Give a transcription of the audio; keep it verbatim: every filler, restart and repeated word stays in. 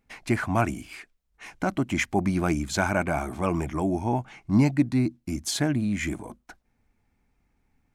těch malých. Ta totiž pobývají v zahradách velmi dlouho, někdy i celý život.